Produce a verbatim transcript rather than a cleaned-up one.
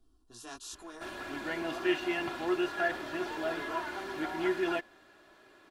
Is that square? We bring those fish in for this type of display. We can use the electric